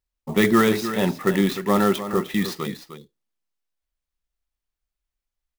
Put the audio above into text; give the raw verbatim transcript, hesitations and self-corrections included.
vigorous and produce runners profusely.